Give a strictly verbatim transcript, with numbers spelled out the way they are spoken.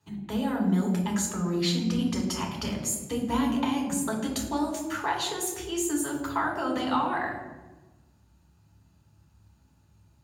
And they are milk expiration date detectives. They bag eggs like the twelve precious pieces of cargo they are.